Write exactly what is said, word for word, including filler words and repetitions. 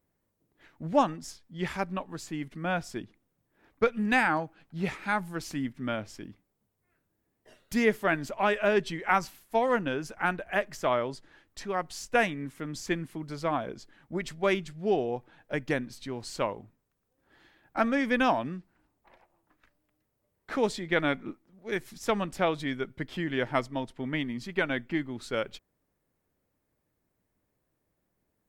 Once you had not received mercy, but now you have received mercy. Dear friends, I urge you as foreigners and exiles to abstain from sinful desires, which wage war against your soul. And moving on, of course you're going to, if someone tells you that peculiar has multiple meanings, you're going to Google search